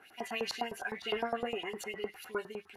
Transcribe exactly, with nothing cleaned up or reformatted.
Citations are generally intended for the